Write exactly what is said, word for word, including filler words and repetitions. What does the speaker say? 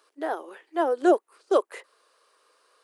No, no, look, look.